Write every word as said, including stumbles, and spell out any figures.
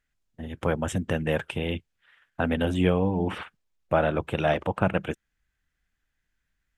Eh, podemos entender que, al menos yo, uf, para lo que la época representa,